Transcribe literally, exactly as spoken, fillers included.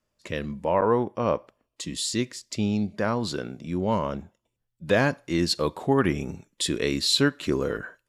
can borrow up to sixteen thousand yuan. That is according to a circular